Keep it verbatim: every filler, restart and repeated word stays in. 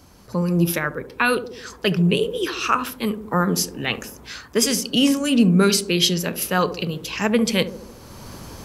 Pulling the fabric out, like maybe half an arm's length. This is easily the most spacious I've felt in a cabin tent.